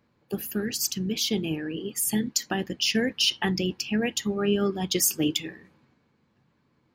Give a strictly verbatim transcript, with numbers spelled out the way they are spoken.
The first missionary sent by the church and a territorial legislator.